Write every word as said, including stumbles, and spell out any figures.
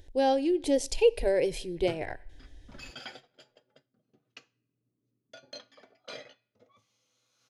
Well, you just take her if you dare.